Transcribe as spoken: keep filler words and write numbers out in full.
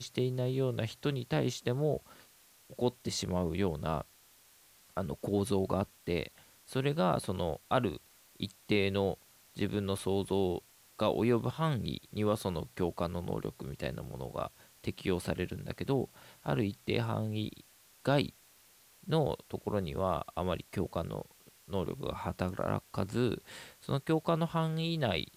していないような人に対しても起こってしまうようなあの構造があって、それがそのある一定の自分の想像が及ぶ範囲にはその共感の能力みたいなものが適用されるんだけど、ある一定範囲外のところにはあまり共感の能力が働かず、その共感の範囲内